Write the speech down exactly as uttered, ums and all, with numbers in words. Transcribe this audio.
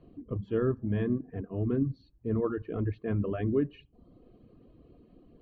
Observe men and omens in order to understand the language.